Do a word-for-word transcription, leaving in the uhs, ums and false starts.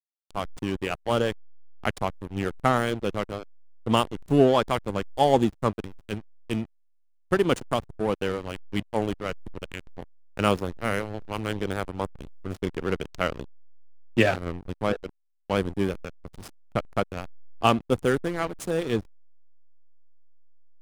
talked to The Athletic, I talked to the New York Times, I talked to The Motley Fool, I talked to like all these companies, and, and pretty much across the board, they were like, we only drive people to Amazon. And I was like, all right, well, I'm not even going to have a monthly. We're just going to get rid of it entirely. Yeah. Um, like, why, why even do that? Just cut, cut that. Um, the third thing I would say is